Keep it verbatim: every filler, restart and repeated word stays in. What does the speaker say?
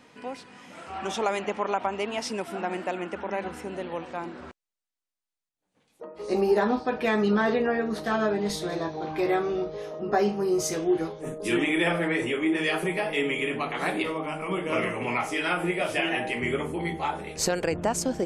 No solamente por la pandemia, sino fundamentalmente por la erupción del volcán. Emigramos porque a mi madre no le gustaba Venezuela, porque era un, un país muy inseguro. Yo emigré al revés, yo vine de África y emigré para Canarias, porque como nací en África, o sea, el que emigró fue mi padre. Son retazos de